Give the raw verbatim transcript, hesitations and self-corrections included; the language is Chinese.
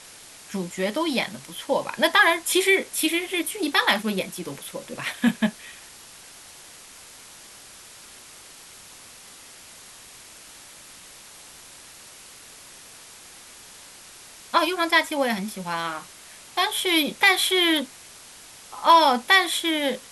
主角都演得不错吧？那当然，其实其实日剧一般来说演技都不错，对吧？哦，《悠长假期》我也很喜欢啊，但是但是哦，但是